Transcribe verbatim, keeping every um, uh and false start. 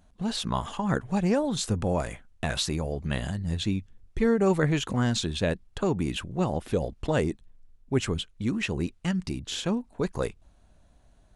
"Bless my heart, what ails the boy?" asked the old man as he peered over his glasses at Toby's well-filled plate, which was usually emptied so quickly.